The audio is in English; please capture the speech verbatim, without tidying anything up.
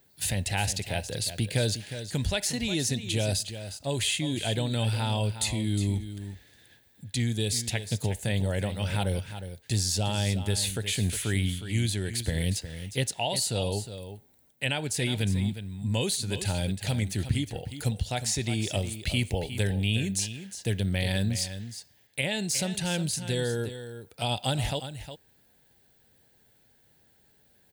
fantastic, fantastic at this at because, this because complexity, complexity isn't just, just oh shoot, oh, shoot I don't know I don't how, know how to, to do this do technical this thing, or I don't know how to, how to design, design this friction-free user experience. experience. It's also, it's also and I would say, even, would say even most of the time, the time coming through coming people. Through people. Complexity, Complexity of, people, of people, their needs, their, needs, their demands, their demands and, and sometimes, sometimes their uh, unhelpful.